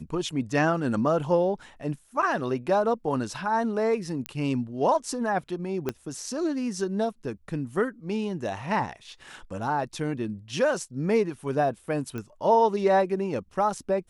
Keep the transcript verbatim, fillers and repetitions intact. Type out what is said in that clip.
pushed me down in a mud hole, and finally got up on his hind legs and came waltzing after me with facilities enough to convert me into hash. But I turned and just made it for that fence with all the agony a prospect